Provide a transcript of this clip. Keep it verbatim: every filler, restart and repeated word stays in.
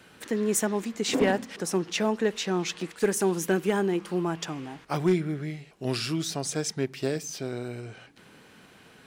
Ten niesamowity świat to są ciągle książki, które są wznawiane i tłumaczone. Ah oui, oui, oui. On joue sans cesse mes pièces. Euh...